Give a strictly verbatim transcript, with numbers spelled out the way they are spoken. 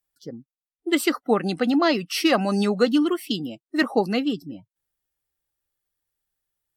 До сих пор не понимаю, чем он не угодил Руфине, верховной ведьме.